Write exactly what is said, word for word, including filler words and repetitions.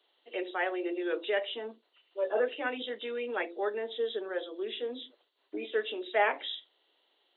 and filing a new objection, what other counties are doing, like ordinances and resolutions, researching facts,